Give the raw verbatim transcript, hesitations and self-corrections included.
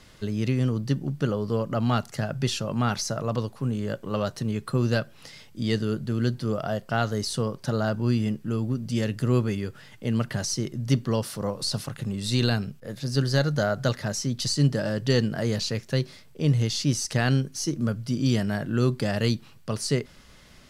la yiri inuu dib u bilowdo dhamaadka bisha Maars laba kun iyo labaatan iyo kow iyadoo dawladdu ay qaadayso tallaabooyin loogu diyaar garoobayo in markaasi dib loo furo safarka New Zealand. Ra'iisul Wasaarada dalkaasi Jacinda Ardern ayaa sheegtay in heshiiskan si mabdi'iyana loo gaaray balse